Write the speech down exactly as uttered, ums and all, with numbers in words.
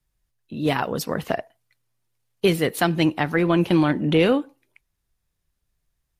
yeah, it was worth it. Is it something everyone can learn to do?